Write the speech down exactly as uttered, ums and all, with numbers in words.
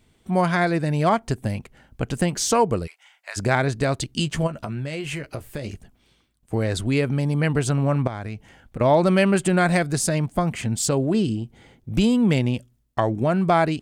more highly than he ought to think, but to think soberly, as God has dealt to each one a measure of faith. For as we have many members in one body, but all the members do not have the same function, so we, being many, are one body